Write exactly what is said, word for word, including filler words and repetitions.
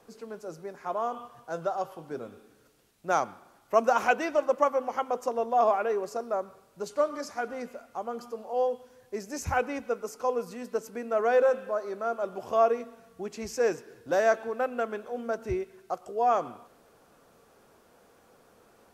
instruments as being haram and that are forbidden. Now, from the hadith of the Prophet Muhammad sallallahu alayhi wa sallam, the strongest hadith amongst them all is this hadith that the scholars use that's been narrated by Imam al-Bukhari, which he says, لا يكونن من أمتي أقوام